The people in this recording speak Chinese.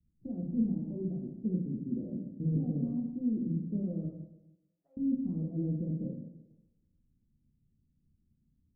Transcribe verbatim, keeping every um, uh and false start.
最有适合来跟我们讲这个主题的人。没错，他是一个非常 energetic。